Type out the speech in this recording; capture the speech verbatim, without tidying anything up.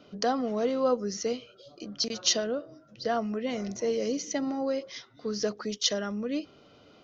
umudamu wari wabuze ibyicaro byamurenze yahisemo we kuza kwicara muri